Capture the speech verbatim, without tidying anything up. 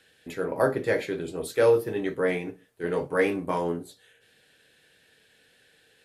internal architecture. There's no skeleton in your brain. There are no brain bones.